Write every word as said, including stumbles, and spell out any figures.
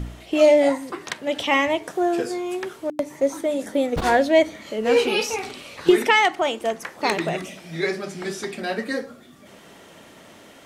Here's mechanic clothing with this thing you clean the cars with, and no shoes. He's kind of plain, so it's kind of quick. You guys went to Mystic, Connecticut?